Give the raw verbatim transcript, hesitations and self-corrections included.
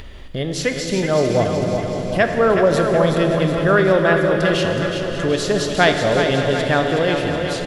In sixteen oh one, Kepler was appointed imperial mathematician to assist Tycho in his calculations.